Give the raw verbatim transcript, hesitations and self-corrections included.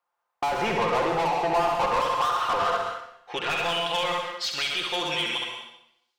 আজি বজালী মহকুমা সদৰ পাঠশালাৰ সুধাকণ্ঠৰ স্মৃতিসৌধ নিৰ্মাণ